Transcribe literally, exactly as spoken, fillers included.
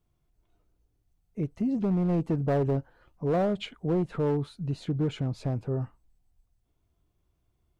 It is dominated by the large Waitrose distribution centre.